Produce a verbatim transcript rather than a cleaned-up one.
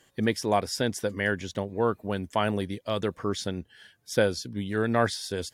it makes a lot of sense that marriages don't work when finally the other person says, you're a narcissist.